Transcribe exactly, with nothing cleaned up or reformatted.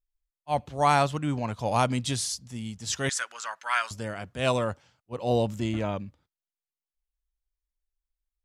our Bryles, what do we want to call it? I mean, just the disgrace that was our Bryles there at Baylor with all of the um,